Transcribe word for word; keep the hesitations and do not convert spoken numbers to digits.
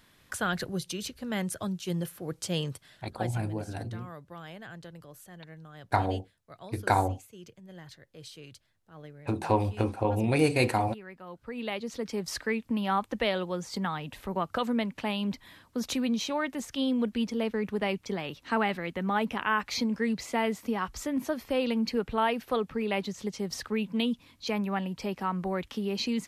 Act was due to commence on June the fourteenth. Housing Minister Darragh O'Brien and Donegal Senator Niall Brady were also C C'd in the letter issued. A year ago, pre-legislative scrutiny of the bill was denied for what government claimed was to ensure the scheme would be delivered without delay. However, the Micah Action Group says the absence of failing to apply full pre-legislative scrutiny, genuinely take on board key issues